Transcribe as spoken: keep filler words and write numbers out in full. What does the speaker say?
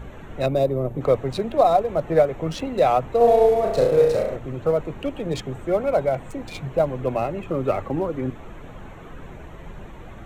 e a me arriva una piccola percentuale, materiale consigliato, eccetera, eccetera. Quindi trovate tutto in descrizione, ragazzi. Ci sentiamo domani, sono Giacomo.